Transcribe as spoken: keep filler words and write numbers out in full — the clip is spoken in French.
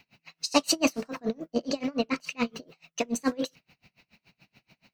Chaque signe a son propre nom et également des particularités, comme une symbolique spécifique.